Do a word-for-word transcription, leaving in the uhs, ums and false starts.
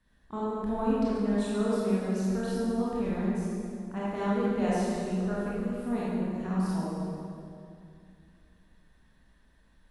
On the point of Nurse Rosemary's personal appearance, I found it best to be perfectly frank with the household.